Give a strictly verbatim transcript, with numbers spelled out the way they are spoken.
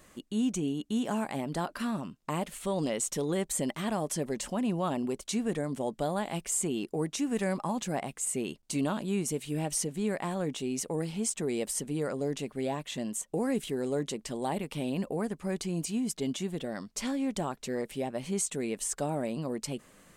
E D E R M dot com. Add fullness to lips in adults over twenty-one with Juvederm Volbella X C or Juvederm Ultra X C. Do not use if you have severe allergies or a history of severe allergic reactions, or if you're allergic to lidocaine or the proteins used in Juvederm. Tell your doctor if you have a history of scarring or take...